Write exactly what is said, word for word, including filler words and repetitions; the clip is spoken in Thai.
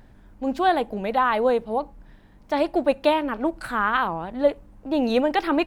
มึงช่วยอะไรกูไม่ได้เว้ยเพราะว่าจะให้กูไปแก้นัดลูกค้าเหรอเลยอย่างนี้มันก็ทำให้